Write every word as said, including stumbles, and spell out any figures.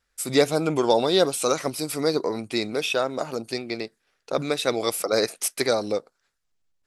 في دي يا فندم ب اربعمية، بس عليها خمسين في المية تبقى ب ميتين. ماشي يا عم، احلى ميتين جنيه. طب ماشي يا مغفل، اهي تتكل على الله.